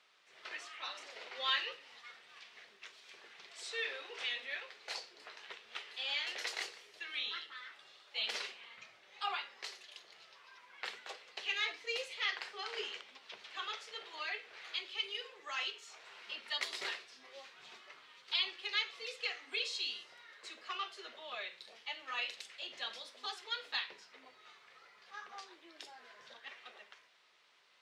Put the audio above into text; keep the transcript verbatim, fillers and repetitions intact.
Crisscross. One, two, Andrew, and three. Thank you. All right. Can I please have Chloe come up to the board, and can you write a double tract? And can I please get Rishi to come up to the board and write a doubles plus one fact?